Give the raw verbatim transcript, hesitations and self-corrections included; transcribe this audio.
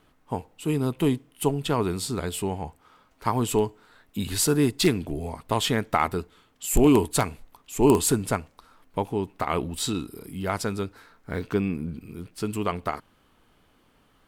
哦，所以呢，对宗教人士来说，哈、哦，他会说，以色列建国啊，到现在打的所有仗，所有胜仗，包括打了五次以阿战争，还跟珍珠党打，